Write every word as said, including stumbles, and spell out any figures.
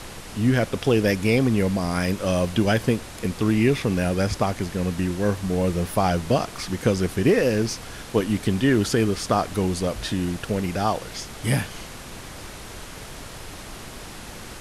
you have to play that game in your mind of, do I think in three years from now that stock is going to be worth more than five bucks? Because if it is, what you can do, say the stock goes up to twenty dollars. Yeah.